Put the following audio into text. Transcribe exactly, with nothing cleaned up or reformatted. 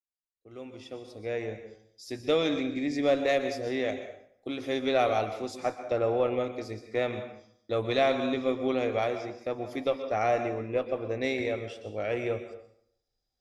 كلهم بيشربوا سجاير. بس الدوري الانجليزي بقى اللعب سريع، كل فريق بيلعب على الفوز حتى لو هو المركز الكام. لو بيلعب ليفربول هيبقى عايز يكسبه، في ضغط عالي واللياقة بدنية مش طبيعية.